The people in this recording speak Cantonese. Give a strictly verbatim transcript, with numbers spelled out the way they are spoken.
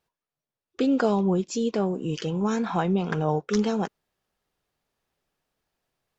邊個會知道愉景灣海明路邊間雲